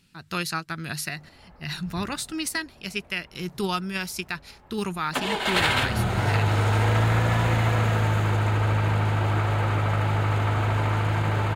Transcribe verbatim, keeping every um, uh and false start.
Toisaalta myös se vaurastumisen ja sitten tuo myös sitä turvaa sinne tulevaisuuteen.